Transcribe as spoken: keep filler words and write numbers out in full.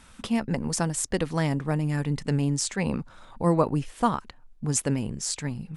encampment was on a spit of land running out into the main stream, or what we thought was the main stream.